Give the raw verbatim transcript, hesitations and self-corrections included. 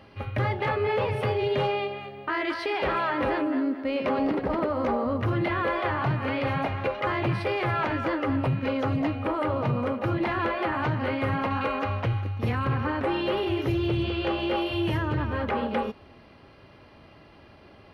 कदम इसलिए अर्श आज़म पे उनको बुलाया गया, अर्श आज़म पे उनको बुलाया गया। या हबीबी या हबीबी।